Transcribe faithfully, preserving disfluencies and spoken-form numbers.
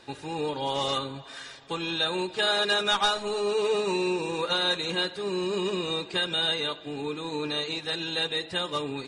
كفورا قل لو كان معه آلهة كما يقولون إذا لابتغوا